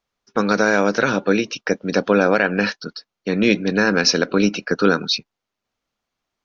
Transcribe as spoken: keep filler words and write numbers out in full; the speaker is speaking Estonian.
Pangad ajavad rahapoliitikat, mida pole varem nähtud, ja nüüd me näeme selle poliitika tulemusi.